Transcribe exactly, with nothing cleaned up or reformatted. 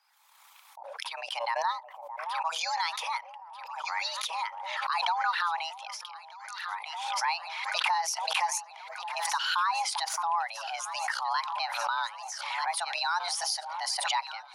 Can we condemn that? Well, you and I can. We can. I don't know how an atheist can. Right? Because because if the highest authority is the collective mind, right? So beyond just the, the subjective.